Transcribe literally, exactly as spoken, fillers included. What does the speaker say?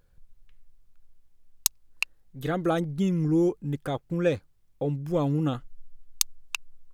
Jiran blan gin wlo ni ka kun lɛ ɔ buan wuna.